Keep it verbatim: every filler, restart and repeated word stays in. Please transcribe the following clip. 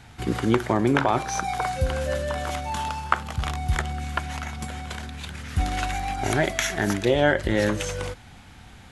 Continue forming the box. Alright, and there is